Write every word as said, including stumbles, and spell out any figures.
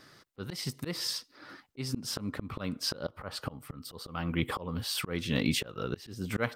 But this is this isn't some complaints at a press conference or some angry columnists raging at each other. This is the direct